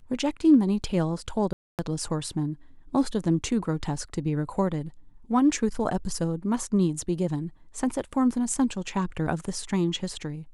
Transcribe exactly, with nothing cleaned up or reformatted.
rejecting many tales told of Headless Horseman, most of them too grotesque to be recorded. One truthful episode must needs be given, since it forms an essential chapter of this strange history.